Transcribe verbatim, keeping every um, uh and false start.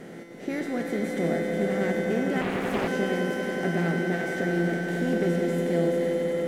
Here's what's in store. You have in-depth sessions about mastering key business skills